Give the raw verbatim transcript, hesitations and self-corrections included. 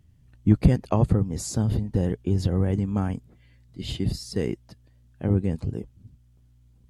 "You can't offer me something that is already mine," the chief said arrogantly.